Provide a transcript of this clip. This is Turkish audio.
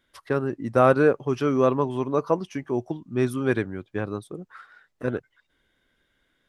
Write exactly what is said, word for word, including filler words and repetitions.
Yani idare hoca uyarmak zorunda kaldı çünkü okul mezun veremiyordu bir yerden sonra. Yani